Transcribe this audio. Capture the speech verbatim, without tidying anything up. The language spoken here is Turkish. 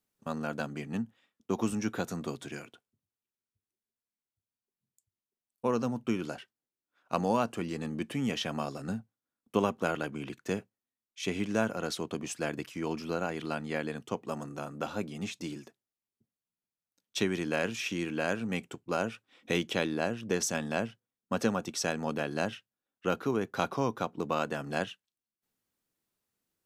apartmanlardan birinin dokuzuncu katında oturuyordu. Orada mutluydular. Ama o atölyenin bütün yaşam alanı, dolaplarla birlikte şehirler arası otobüslerdeki yolculara ayrılan yerlerin toplamından daha geniş değildi. Çeviriler, şiirler, mektuplar, heykeller, desenler, matematiksel modeller, rakı ve kakao kaplı bademler,